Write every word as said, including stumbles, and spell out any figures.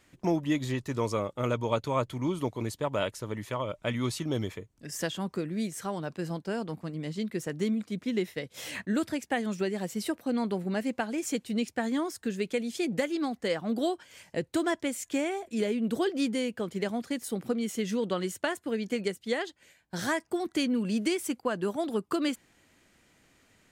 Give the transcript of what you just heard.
oublié que j'étais dans un, un laboratoire à Toulouse, donc on espère bah, que ça va lui faire à lui aussi le même effet. Sachant que lui, il sera en apesanteur, donc on imagine que ça démultiplie l'effet. L'autre expérience, je dois dire, assez surprenante dont vous m'avez parlé, c'est une expérience que je vais qualifier d'alimentaire. En gros, Thomas Pesquet, il a eu une drôle d'idée quand il est rentré de son premier séjour dans l'espace pour éviter le gaspillage. Racontez-nous, l'idée c'est quoi? De rendre comestible